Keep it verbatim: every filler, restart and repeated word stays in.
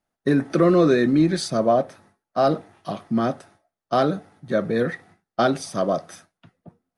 El trono de Emir Sabah Al-Ahmad Al-Jaber Al-Sabah.